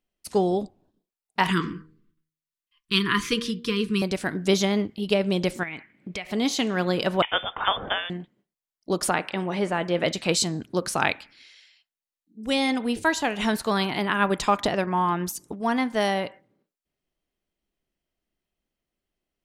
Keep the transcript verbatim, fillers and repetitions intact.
school, at home. And I think he gave me a different vision. He gave me a different definition, really, of what looks like and what his idea of education looks like. When we first started homeschooling and I would talk to other moms, one of the